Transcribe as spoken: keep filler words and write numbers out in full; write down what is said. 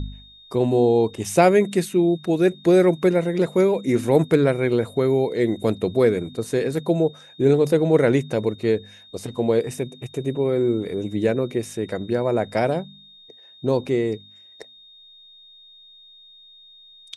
como que saben que su poder puede romper las reglas de juego y rompen las reglas de juego en cuanto pueden. Entonces, eso es como, yo lo encontré como realista, porque, no sé, como ese, este tipo del, el villano que se cambiaba la cara, no, que